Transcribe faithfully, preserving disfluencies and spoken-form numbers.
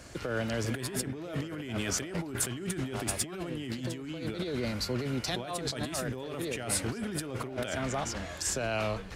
В газете было объявление: требуются люди для тестирования видеоигр. Платим по десять долларов в час. Выглядело круто.